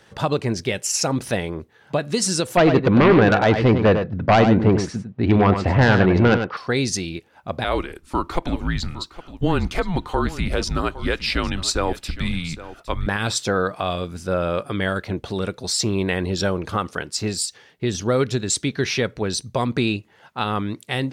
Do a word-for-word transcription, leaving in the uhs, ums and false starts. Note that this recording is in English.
Republicans get something. But this is a fight at the moment, I think, that Biden thinks that he wants to have, and he's not crazy about it for a couple of reasons. One, Kevin McCarthy has not yet shown himself to be a master of the American political scene and his own conference. His his road to the speakership was bumpy. Um, and